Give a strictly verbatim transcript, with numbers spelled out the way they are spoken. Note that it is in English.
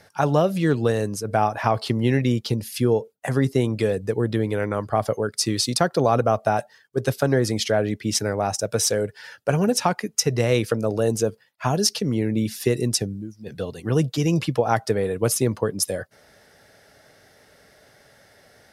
I love your lens about how community can fuel everything good that we're doing in our nonprofit work too. So you talked a lot about that with the fundraising strategy piece in our last episode, but I want to talk today from the lens of how does community fit into movement building, really getting people activated? What's the importance there?